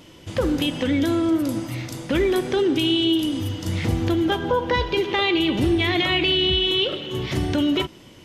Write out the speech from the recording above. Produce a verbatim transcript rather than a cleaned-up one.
തുമ്പി തുള്ളു തുള്ളു തുമ്പി തുമ്പപ്പൂക്കാറ്റിൽ താനെ ഊഞ്ഞാലാടി തുമ്പി